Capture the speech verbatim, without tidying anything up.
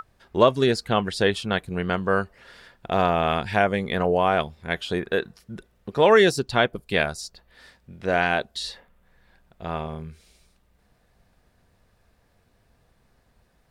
Loveliest conversation I can remember uh, having in a while, actually. It, Gloria is a type of guest that um,